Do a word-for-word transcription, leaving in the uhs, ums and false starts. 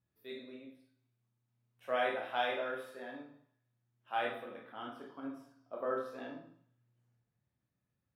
fig leaves, try to hide our sin, hide from the consequence of our sin.